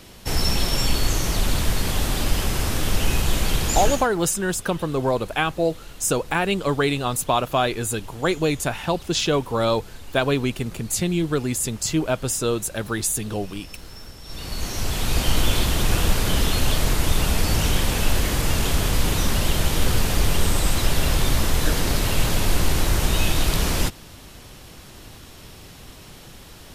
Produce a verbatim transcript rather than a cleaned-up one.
All of our listeners come from the world of Apple, so adding a rating on Spotify is a great way to help the show grow. That way we can continue releasing two episodes every single week.